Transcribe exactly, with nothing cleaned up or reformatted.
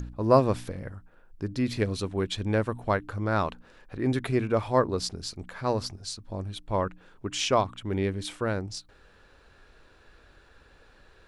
A love affair, the details of which had never quite come out, had indicated a heartlessness and callousness upon his part which shocked many of his friends.